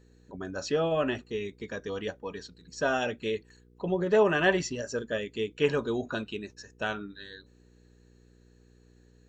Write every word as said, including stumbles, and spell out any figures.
recomendaciones, qué, qué categorías podrías utilizar, qué, como que te haga un análisis acerca de qué, qué es lo que buscan quienes están... Eh,